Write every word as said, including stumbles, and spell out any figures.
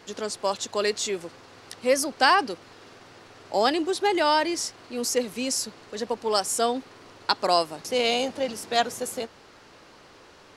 de transporte coletivo. Resultado? Ônibus melhores e um serviço cuja população aprova. Você entra, ele espera os sessenta